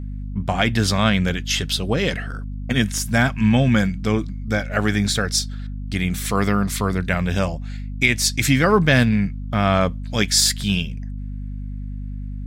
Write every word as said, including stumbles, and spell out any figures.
by design that it chips away at her. And it's that moment though that everything starts getting further and further down the hill. It's, if you've ever been uh, like skiing,